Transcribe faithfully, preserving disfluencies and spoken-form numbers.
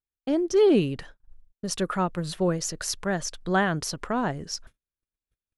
"Indeed?" Mister Cropper's voice expressed bland surprise.